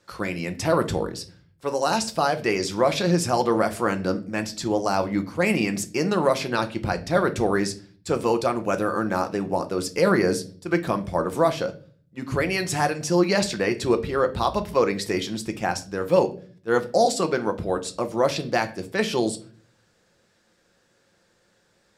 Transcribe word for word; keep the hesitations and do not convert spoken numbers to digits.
Ukrainian territories. For the last five days, Russia has held a referendum meant to allow Ukrainians in the Russian-occupied territories to vote on whether or not they want those areas to become part of Russia. Ukrainians had until yesterday to appear at pop-up voting stations to cast their vote. There have also been reports of Russian-backed officials